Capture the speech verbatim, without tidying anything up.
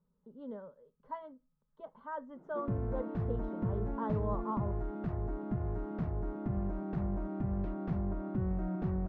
you know, kind of get has its own reputation. I I will I'll